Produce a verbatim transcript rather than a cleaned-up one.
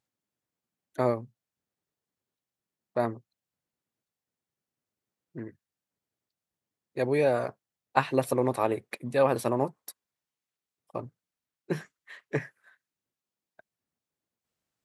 آه. فاهمك. إمم. يا أبويا أحلى صالونات عليك، ادّيها واحدة صالونات. خالص.